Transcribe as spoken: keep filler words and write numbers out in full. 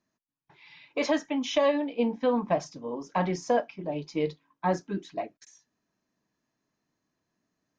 It has been shown in film festivals and is circulated as bootlegs.